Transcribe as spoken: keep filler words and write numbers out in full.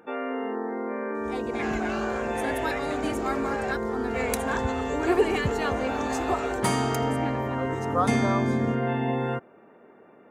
egg and everything. So that's why all of these are marked up on the very top. Whenever they hatch out, they hatch out. It's kind of fun. It's